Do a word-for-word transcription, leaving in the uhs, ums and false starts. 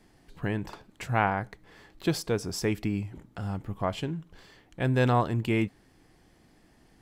print track just as a safety uh, precaution, and then I'll engage